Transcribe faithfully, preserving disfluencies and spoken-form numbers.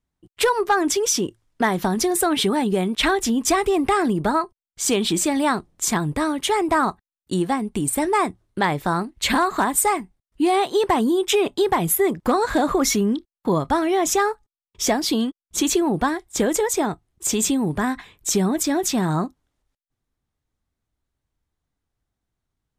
重磅惊喜！买房就送十万元超级家电大礼包，限时限量，抢到赚到，一万抵三万，买房超划算！约一百一至一百四光合户型，火爆热销，详询七七五八九九九七七五八九九九。